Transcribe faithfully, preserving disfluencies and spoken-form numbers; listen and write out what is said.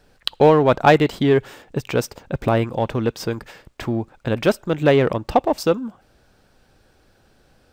Or what I did here is just applying auto lip sync to an adjustment layer on top of them.